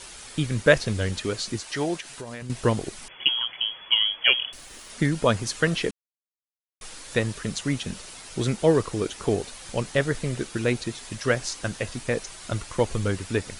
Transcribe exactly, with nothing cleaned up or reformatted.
Even better known to us is George Bryan Brummel, who, by his friendship, then Prince Regent, was an oracle at court on everything that related to dress and etiquette and the proper mode of living.